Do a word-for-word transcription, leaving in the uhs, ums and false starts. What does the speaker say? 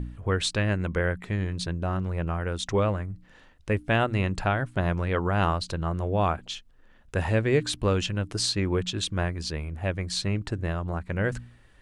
where stand the barracoons in Don Leonardo's dwelling, they found the entire family aroused and on the watch, the heavy explosion of the Sea Witch's magazine having seemed to them like an earthquake.